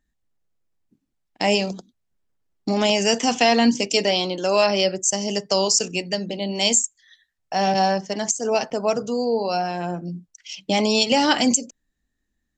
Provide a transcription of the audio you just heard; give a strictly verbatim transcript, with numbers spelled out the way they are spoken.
ايوه، مميزاتها فعلا في كده، يعني اللي هو هي بتسهل التواصل جدا بين الناس. آه في نفس الوقت برضو، آه يعني لها انت